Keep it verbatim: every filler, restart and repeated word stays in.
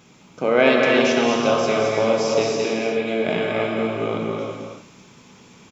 Korea International Hotel Singapore, Sixth Avenue and Rangoon Road.